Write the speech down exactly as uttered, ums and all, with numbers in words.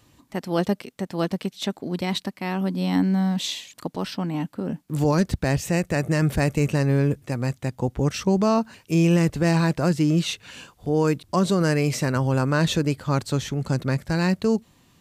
Tehát voltak, tehát voltak itt csak úgy ástak el, hogy ilyen koporsó nélkül? Volt, persze, tehát nem feltétlenül temettek koporsóba, illetve hát az is, hogy azon a részen, ahol a második harcosunkat megtaláltuk,